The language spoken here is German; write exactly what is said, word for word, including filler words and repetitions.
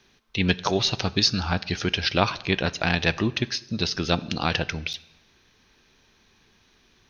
Die mit großer Verbissenheit geführte Schlacht gilt als eine der blutigsten des gesamten Altertums.